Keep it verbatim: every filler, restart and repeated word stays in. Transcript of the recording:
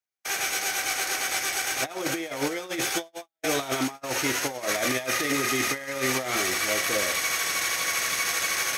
That would be a really slow idle on a Model T Ford. I mean, that thing would be barely running. That's it.